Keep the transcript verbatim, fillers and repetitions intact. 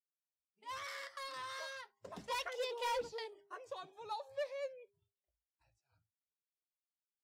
Ah! Weg hier, Kerlchen! Hans, wo laufen wir hin?